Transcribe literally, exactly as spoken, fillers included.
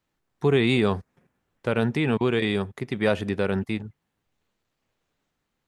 Pure io. Tarantino pure io. Che ti piace di Tarantino?